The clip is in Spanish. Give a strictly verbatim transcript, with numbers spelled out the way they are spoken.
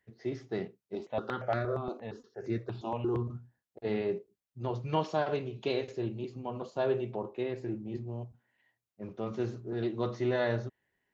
existe, está atrapado, se siente solo, eh, no, no sabe ni qué es el mismo, no sabe ni por qué es el mismo. Entonces, el Godzilla es